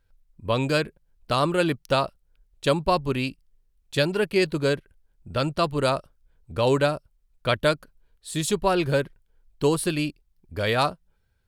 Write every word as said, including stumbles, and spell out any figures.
Bangar, Tamralipta, Champapuri, Chandraketugarh, దంతపుర, Gowda, Cuttack, Sisupalgarh, Tosali, Gaya